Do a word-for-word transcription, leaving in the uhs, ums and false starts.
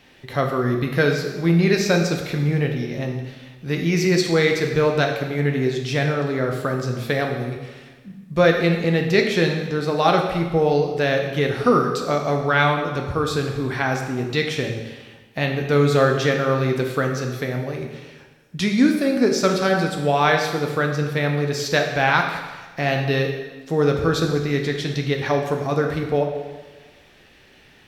recovery, because we need a sense of community, and the easiest way to build that community is generally our friends and family. But in, in addiction, there's a lot of people that get hurt uh, around the person who has the addiction, and those are generally the friends and family. Do you think that sometimes it's wise for the friends and family to step back and uh, for the person with the addiction to get help from other people?